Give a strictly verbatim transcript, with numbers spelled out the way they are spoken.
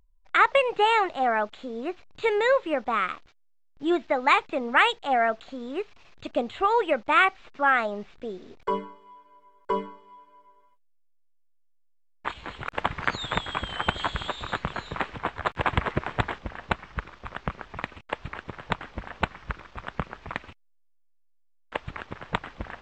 Up and down arrow keys to move your bat. Use the left and right arrow keys to control your bat's flying speed.